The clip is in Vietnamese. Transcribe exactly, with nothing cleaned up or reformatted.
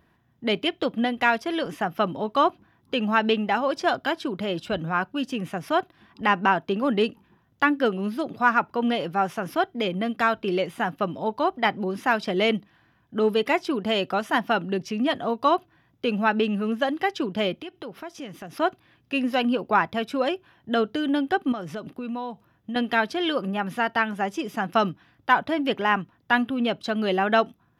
Để tiếp tục nâng cao chất lượng sản phẩm ô cốp, tỉnh Hòa Bình đã hỗ trợ các chủ thể chuẩn hóa quy trình sản xuất, đảm bảo tính ổn định, tăng cường ứng dụng khoa học công nghệ vào sản xuất để nâng cao tỷ lệ sản phẩm ô cốp đạt bốn sao trở lên. Đối với các chủ thể có sản phẩm được chứng nhận ô cốp, tỉnh Hòa Bình hướng dẫn các chủ thể tiếp tục phát triển sản xuất, kinh doanh hiệu quả theo chuỗi, đầu tư nâng cấp mở rộng quy mô, nâng cao chất lượng nhằm gia tăng giá trị sản phẩm, tạo thêm việc làm, tăng thu nhập cho người lao động.